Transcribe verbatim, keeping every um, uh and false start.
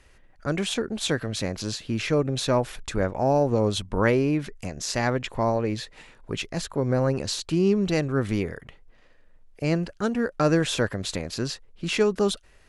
Under certain circumstances, he showed himself to have all those brave and savage qualities which Esquemeling esteemed and revered. And under other circumstances, he showed those